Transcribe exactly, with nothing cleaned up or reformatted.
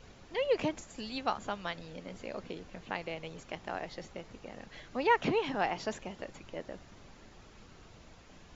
No, you can just leave out some money and then say, okay, you can fly there, and then you scatter our ashes there together. Oh yeah, can we have our ashes scattered together?